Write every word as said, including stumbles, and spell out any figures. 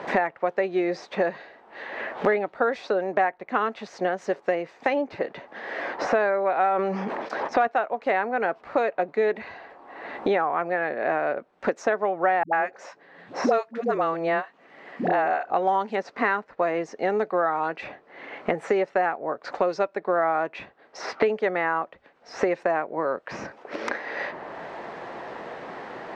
In fact, what they use to bring a person back to consciousness if they fainted. So, um, so I thought, okay, I'm going to put a good, you know, I'm going to uh, put several rags soaked with ammonia uh, along his pathways in the garage and see if that works. Close up the garage, stink him out, see if that works.